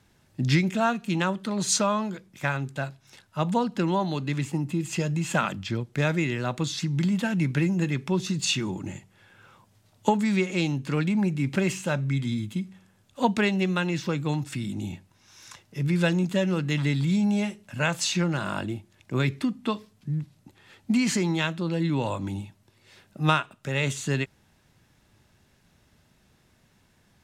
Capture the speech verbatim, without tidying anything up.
Gene Clark in Outlaw Song canta: a volte un uomo deve sentirsi a disagio per avere la possibilità di prendere posizione. O vive entro limiti prestabiliti o prende in mano i suoi confini e vive all'interno delle linee razionali, dove è tutto disegnato dagli uomini. Ma per essere